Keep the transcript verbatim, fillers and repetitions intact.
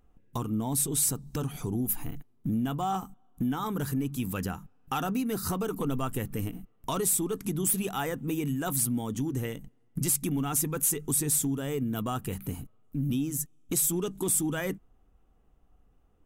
और नौ सौ सत्तर हरूफ हैं। नबा नाम रखने की वजह, अरबी में खबर को नबा कहते हैं और इस सूरत की दूसरी आयत में ये लफ्ज मौजूद है जिसकी मुनासिबत से उसे सूरह नबा कहते हैं। नीज इस सूरत को सूरह